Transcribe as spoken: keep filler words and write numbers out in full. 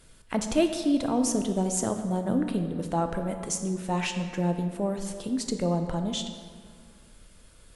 And take heed also to thyself and thine own kingdom, if thou permit this new fashion of driving forth kings to go unpunished.